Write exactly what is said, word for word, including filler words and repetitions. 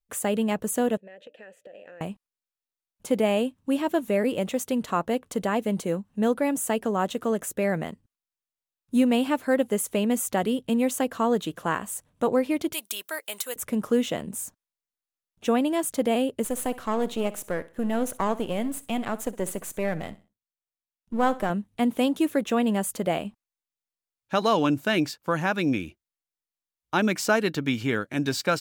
Exciting episode of Magicast A I. Today, we have a very interesting topic to dive into: Milgram's psychological experiment. You may have heard of this famous study in your psychology class, but we're here to dig deeper into its conclusions. Joining us today is a psychology expert who knows all the ins and outs of this experiment. Welcome, and thank you for joining us today. Hello and thanks for having me. I'm excited to be here and discuss